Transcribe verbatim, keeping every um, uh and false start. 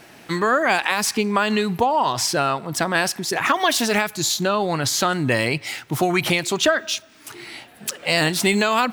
I remember uh, asking my new boss, uh, one time I asked him, said, how much does it have to snow on a Sunday before we cancel church? And I just need to know how to